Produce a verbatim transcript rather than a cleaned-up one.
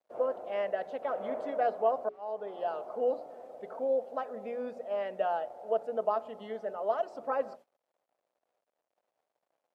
And uh, check out YouTube as well for all the uh, cool, the cool flight reviews and uh, what's in the box reviews and a lot of surprises.